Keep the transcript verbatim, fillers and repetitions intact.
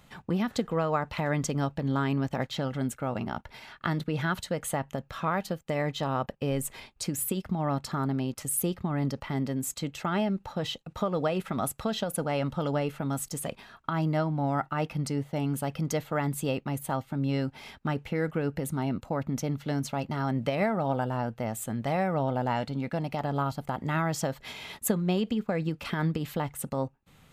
We have to grow our parenting up in line with our children's growing up. And we have to accept that part of their job is to seek more autonomy, to seek more independence, to try and push, pull away from us, push us away and pull away from us to say, I know more, I can do things, I can differentiate myself from you. My peer group is my important influence right now, and they're all allowed this and they're all allowed, and you're going to get a lot of that narrative. So maybe where you can be flexible,